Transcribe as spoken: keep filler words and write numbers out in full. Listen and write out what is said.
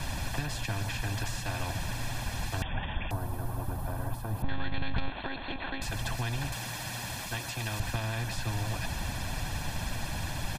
this junction to settle. Pouring you a little bit better. So here we're going to go for a decrease of twenty, nineteen oh five, so